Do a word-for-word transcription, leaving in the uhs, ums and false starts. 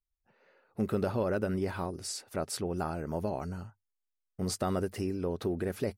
Hon kunde höra den ge hals för att slå larm och varna. Hon stannade till och tog reflex